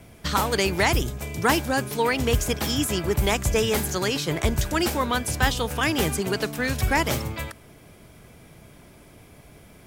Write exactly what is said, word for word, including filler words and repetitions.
Holiday ready. Right Rug Flooring makes it easy with next day installation and twenty-four month special financing with approved credit.